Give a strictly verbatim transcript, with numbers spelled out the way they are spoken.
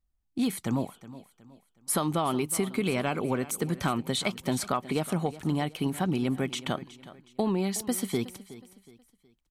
Giftermål. Som vanligt cirkulerar årets debutanters äktenskapliga förhoppningar kring familjen Bridgerton. Och mer specifikt